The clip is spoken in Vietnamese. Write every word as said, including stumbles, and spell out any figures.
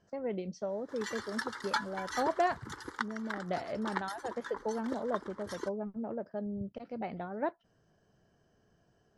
Xét về điểm số thì tôi cũng thuộc dạng là tốt đó. Nhưng mà để mà nói về cái sự cố gắng nỗ lực thì tôi phải cố gắng nỗ lực hơn các cái bạn đó rất